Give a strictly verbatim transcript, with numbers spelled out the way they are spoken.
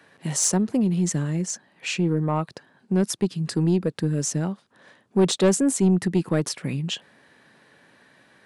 "There's something in his eyes," she remarked, not speaking to me but to herself, "which doesn't seem to be quite strange."